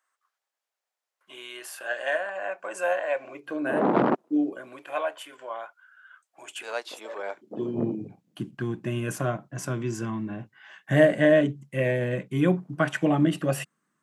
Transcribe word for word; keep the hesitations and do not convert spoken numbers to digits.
Isso, é, é, pois é, é muito, né? o- É muito relativo a os tipos de Relativo, série é. que tu, que tu tem essa, essa visão, né? É, é, é, eu, particularmente, estou